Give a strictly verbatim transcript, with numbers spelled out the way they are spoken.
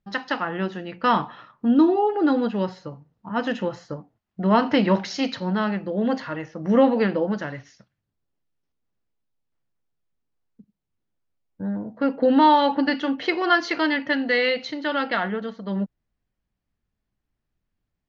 짝짝 알려주니까 너무너무 좋았어. 아주 좋았어. 너한테 역시 전화하길 너무 잘했어. 물어보길 너무 잘했어. 어, 그 고마워. 근데 좀 피곤한 시간일 텐데 친절하게 알려줘서 너무